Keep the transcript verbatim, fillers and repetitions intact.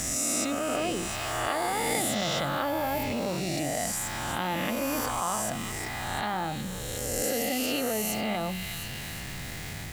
super great. Um, he's awesome. Um, so since he was, you know,